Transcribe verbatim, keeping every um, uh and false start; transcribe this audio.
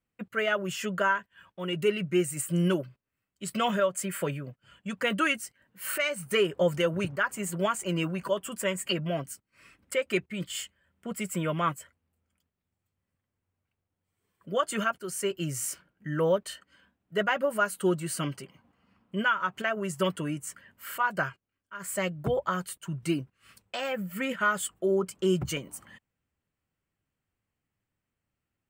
prayer with sugar on a daily basis. No, it's not healthy for you. You can do it first day of the week. That is once in a week or two times a month. Take a pinch, put it in your mouth. What you have to say is, Lord, the Bible verse told you something. Now apply wisdom to it. Father, as I go out today, every household agent